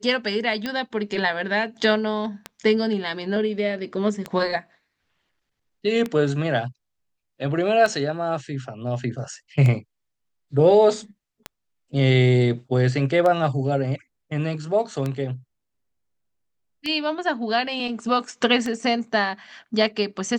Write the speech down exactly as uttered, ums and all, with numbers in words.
quiero pedir ayuda porque la verdad yo no tengo ni la menor idea de cómo se juega. Sí, pues mira, en primera se llama FIFA, no FIFAs. Dos, eh, pues ¿en qué van a jugar? ¿En, en Xbox o en qué? Sí, vamos a jugar en Xbox trescientos sesenta, ya que pues